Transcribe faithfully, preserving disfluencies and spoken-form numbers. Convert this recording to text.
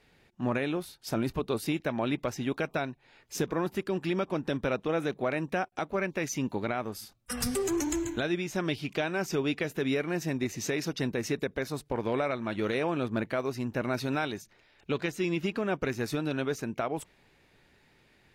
Morelos, San Luis Potosí, Tamaulipas y Yucatán se pronostica un clima con temperaturas de cuarenta a cuarenta y cinco grados. La divisa mexicana se ubica este viernes en dieciséis ochenta y siete pesos por dólar al mayoreo en los mercados internacionales, lo que significa una apreciación de nueve centavos.